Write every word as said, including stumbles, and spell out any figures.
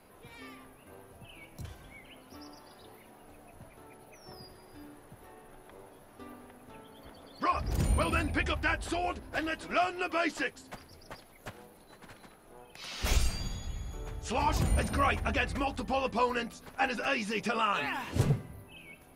Right, well then pick up that sword and let's learn the basics. Slosh is great against multiple opponents and is easy to land.